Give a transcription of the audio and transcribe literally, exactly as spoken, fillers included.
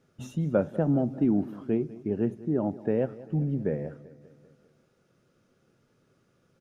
Celui-ci va fermenter au frais et rester en terre tout l'hiver.